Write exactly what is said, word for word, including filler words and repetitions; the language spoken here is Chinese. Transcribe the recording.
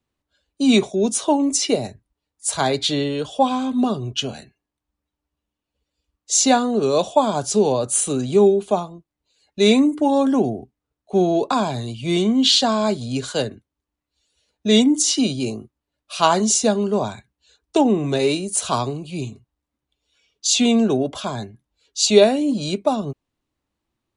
一壶葱茜，才知花梦准。香娥化作此幽芳，凌波路，古岸云纱遗恨。林气影，含香乱，动梅藏韵。熏炉畔，悬一棒